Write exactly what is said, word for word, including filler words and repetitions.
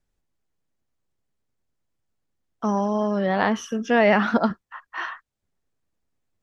哦，原来是这样。